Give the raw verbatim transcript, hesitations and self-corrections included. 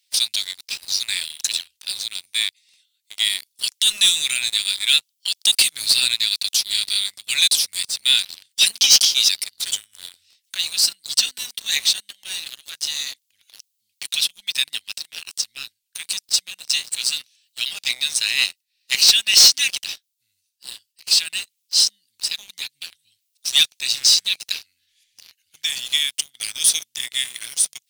구성적이고 단순해요. 그죠? 단순한데 이게 어떤 내용을 하느냐가 아니라 어떻게 묘사하느냐가 더 중요하다는 거 원래도 중요했지만 환기시키기 시작했죠. 그러니까 이것은 이전에도 액션 영화에 여러 가지 빛과 소금이 되는 영화들이 많았지만 그렇게 치면 이제 이것은 영화 백년사에 액션의 신약이다. 액션의 신, 새로운 약 말고 구약 대신 신약이다. 근데 이게 좀 나눠서 얘기할 수밖에